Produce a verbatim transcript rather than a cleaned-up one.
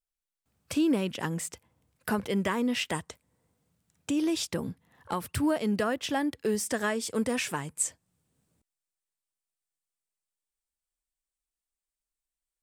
Teenage-Angst kommt in deine Stadt. Die Lichtung auf Tour in Deutschland, Österreich und der Schweiz.